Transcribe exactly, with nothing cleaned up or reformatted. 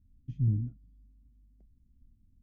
originelle